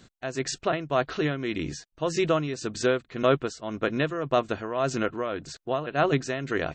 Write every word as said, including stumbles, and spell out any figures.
As explained by Cleomedes, Posidonius observed Canopus on but never above the horizon at Rhodes, while at Alexandria,